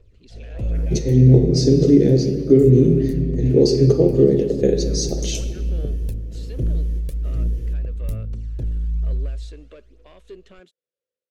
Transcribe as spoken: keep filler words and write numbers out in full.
It came known simply as Gurney and was incorporated as such. Simple, uh, kind of a, a lesson, but oftentimes